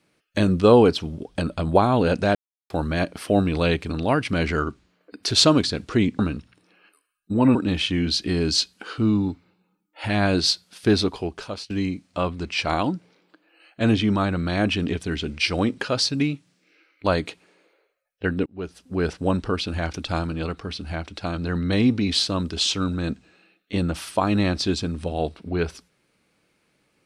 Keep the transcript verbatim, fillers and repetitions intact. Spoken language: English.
And though it's, and, and while that format, formulaic and in large measure, to some extent predetermined, one of the important issues is who has physical custody of the child. And as you might imagine, if there's a joint custody, like they're with, with one person half the time and the other person half the time, there may be some discernment in the finances involved with